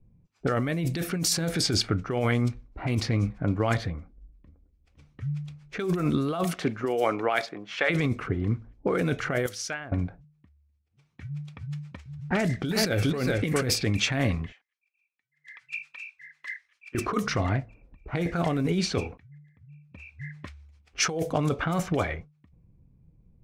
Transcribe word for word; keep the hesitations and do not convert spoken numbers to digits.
There are many different surfaces for drawing, painting, and writing. Children love to draw and write in shaving cream or in a tray of sand. Add glitter, Add glitter for an interesting change. You could try paper on an easel, chalk on the pathway,